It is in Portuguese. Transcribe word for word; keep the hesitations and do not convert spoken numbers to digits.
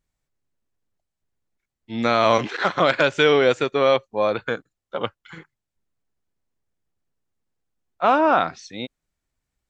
Não, não, essa eu, essa eu tô fora. Tava- Ah, sim.